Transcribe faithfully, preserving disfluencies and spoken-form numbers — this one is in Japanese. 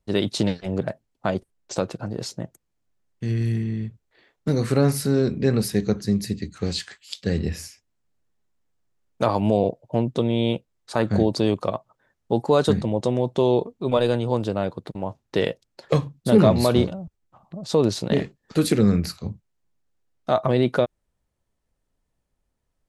でいちねんぐらい入ってたって感じですね。えー、なんかフランスでの生活について詳しく聞きたいです。だからもう本当に最はい。高というか、僕はちょはい。っともともと生まれが日本じゃないこともあって、あ、なんそうなんですか？かあんまり、そうですね。え、どちらなんですか？あ、アメリカ